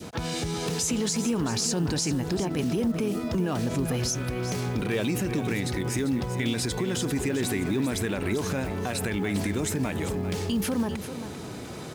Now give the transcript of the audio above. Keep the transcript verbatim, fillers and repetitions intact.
Si los idiomas son tu asignatura pendiente, no lo dudes. Realiza tu preinscripción en las escuelas oficiales de idiomas de La Rioja hasta el veintidós de mayo. Infórmate